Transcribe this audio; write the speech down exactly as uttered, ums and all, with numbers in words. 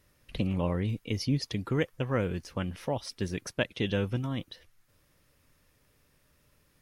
A gritting lorry is used to grit the roads when frost is expected overnight.